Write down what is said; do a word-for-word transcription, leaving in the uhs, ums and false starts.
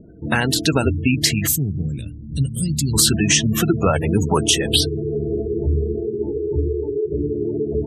and developed the T four boiler, an ideal solution for the burning of wood chips.